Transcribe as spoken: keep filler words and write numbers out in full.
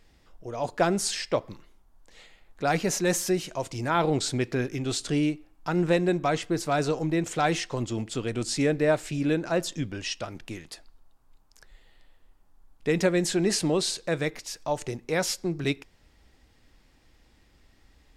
oder auch ganz stoppen. Gleiches lässt sich auf die Nahrungsmittelindustrie anwenden, beispielsweise um den Fleischkonsum zu reduzieren, der vielen als Übelstand gilt. Der Interventionismus erweckt auf den ersten Blick